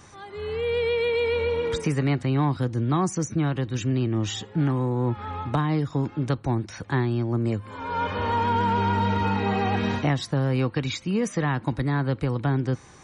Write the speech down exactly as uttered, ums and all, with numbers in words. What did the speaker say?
Precisamente em honra de Nossa Senhora dos Meninos, no bairro da Ponte, em Lamego. Esta Eucaristia será acompanhada pela banda